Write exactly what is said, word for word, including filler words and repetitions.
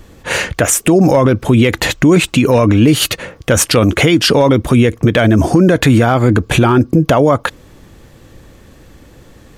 Das Domorgelprojekt Durch die Orgel Licht, das John Cage Orgelprojekt mit einem hunderte Jahre geplanten Dauer